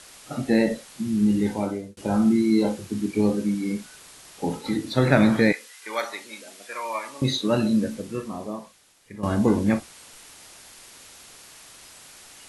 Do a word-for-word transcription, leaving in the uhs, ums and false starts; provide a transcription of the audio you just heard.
Tante nelle quali entrambi appunto due giocatori forti. Solitamente le guardie che Milan, però abbiamo visto dall'Inter questa giornata che non è Bologna